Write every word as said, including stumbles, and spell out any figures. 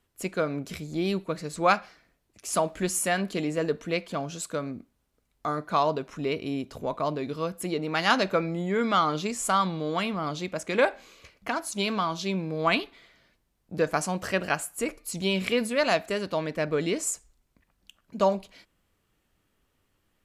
tu sais, comme grillées ou quoi que ce soit, qui sont plus saines que les ailes de poulet qui ont juste comme un quart de poulet et trois quarts de gras. Tu sais, il y a des manières de comme mieux manger sans moins manger. Parce que là, quand tu viens manger moins, de façon très drastique, tu viens réduire la vitesse de ton métabolisme. Donc,